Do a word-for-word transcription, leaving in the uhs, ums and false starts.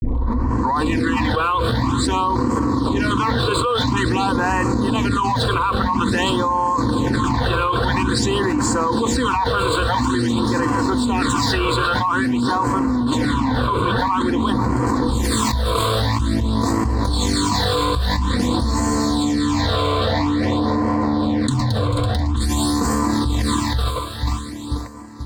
writing really well. So, you know, there's loads of people out there, and you never know what's going to happen on the day or, you know, within the series. So we'll see what happens, and hopefully we can get a good start to the season and not hurt myself, and hopefully come out with a win.